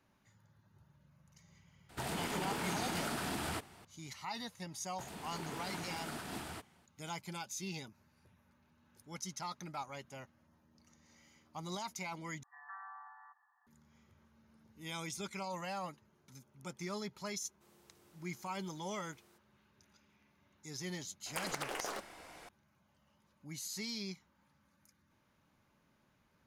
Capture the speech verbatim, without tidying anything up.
Ye cannot behold him. He hideth himself on the right hand, that I cannot see him. What's he talking about right there? On the left hand, where he, you know, he's looking all around, but the only place we find the Lord is in his judgments. We see